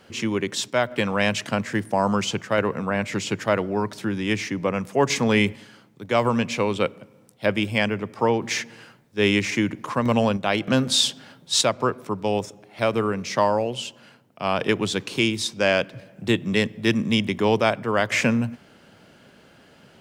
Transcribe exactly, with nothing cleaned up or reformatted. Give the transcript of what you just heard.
You would expect in ranch country farmers to try to, and ranchers to try to work through the issue, but unfortunately, the government chose a heavy-handed approach. They issued criminal indictments separate for both Heather and Charles. Uh, it was a case that didn't, didn't need to go that direction.